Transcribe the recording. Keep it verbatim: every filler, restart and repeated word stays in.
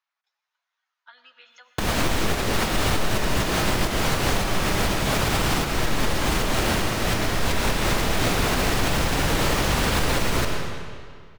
El nivell